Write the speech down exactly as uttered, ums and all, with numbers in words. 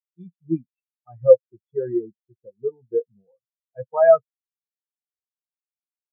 Each week, my health deteriorates just a little bit more. I fly out